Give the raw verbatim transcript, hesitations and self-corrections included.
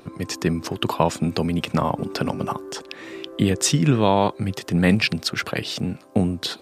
mit dem Fotografen Dominique Nah unternommen hat. Ihr Ziel war, mit den Menschen zu sprechen und